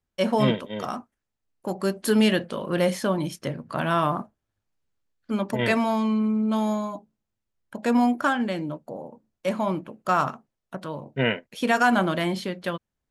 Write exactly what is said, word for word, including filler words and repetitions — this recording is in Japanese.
絵本とか、こうグッズ見ると嬉しそうにしてるから、そのポケモンの、ポケモン関連のこう、絵本とか、あと、ひらがなの練習帳